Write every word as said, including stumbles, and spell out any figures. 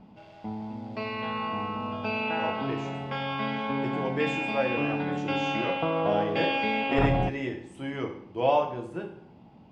beş yüz. Peki o beş yüz lirayla yapmaya çalışıyor aile. Elektriği, suyu, doğalgazı